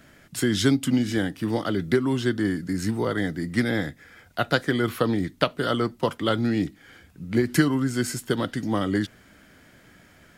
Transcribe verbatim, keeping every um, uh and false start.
Ces jeunes Tunisiens qui vont aller déloger des, des Ivoiriens, des Guinéens, attaquer leurs familles, taper à leur porte la nuit, les terroriser systématiquement. Les...